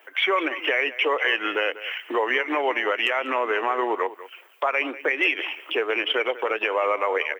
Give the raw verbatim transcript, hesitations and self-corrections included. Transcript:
acciones que ha hecho el eh, gobierno bolivariano de Maduro para impedir que Venezuela fuera llevada a la O E A.